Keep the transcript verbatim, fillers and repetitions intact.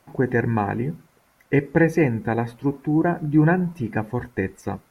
acque termali e presenta la struttura di un'antica fortezza.